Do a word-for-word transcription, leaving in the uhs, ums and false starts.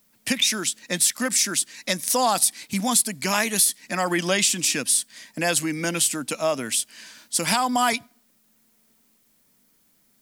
pictures and scriptures and thoughts. He wants to guide us in our relationships and as we minister to others. So how might